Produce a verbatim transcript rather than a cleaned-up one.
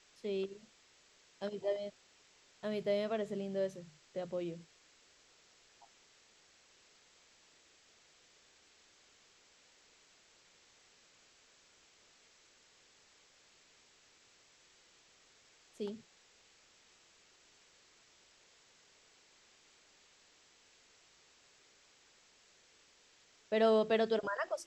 Sí, a mí también, a mí también me parece lindo ese, te apoyo. Sí, pero, pero tu hermana cocina.